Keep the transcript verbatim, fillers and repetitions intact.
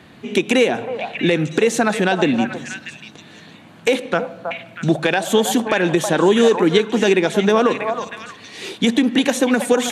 que crea la Empresa Nacional del Litio. Esta buscará socios para el desarrollo de proyectos de agregación de valor. Y esto implica hacer un esfuerzo